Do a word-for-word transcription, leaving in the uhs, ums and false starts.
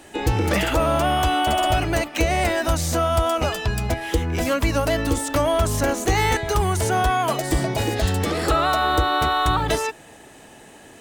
Mejor me quedo solo y me olvido de tus cosas, de tus ojos.